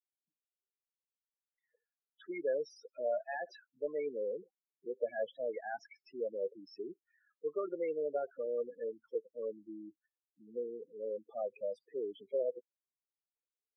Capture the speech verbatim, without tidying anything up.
Tweet us uh, at the mainland with the hashtag Ask T M L P C, or go to the mainland dot com and click on the Mainland Podcast page and fill out the